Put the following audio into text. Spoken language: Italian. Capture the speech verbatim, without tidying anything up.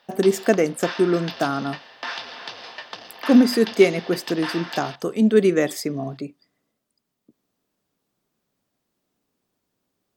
data di scadenza più lontana. Come si ottiene questo risultato? In due diversi modi.